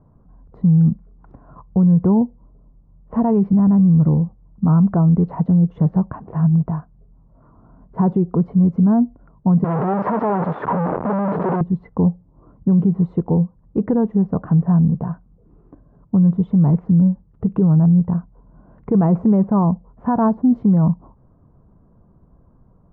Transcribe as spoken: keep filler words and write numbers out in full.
주님, 오늘도 살아계신 하나님으로 마음 가운데 자정해 주셔서 감사합니다. 자주 잊고 지내지만 언제나 찾아와 주시고 도와주시고 주시고 용기 주시고 이끌어 주셔서 감사합니다. 오늘 주신 말씀을 듣기 원합니다. 그 말씀에서 살아 숨쉬며